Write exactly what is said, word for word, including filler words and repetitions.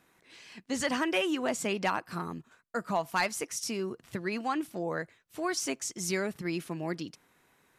Visit Hyundai U S A dot com or call five six two, three one four, four six zero three for more details.